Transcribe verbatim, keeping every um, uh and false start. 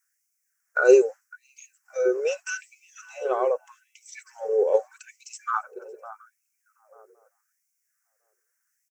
أيوه. آآ مين تاني من المغنيين العرب تفتكروا أو بتحب تسمع بتسمع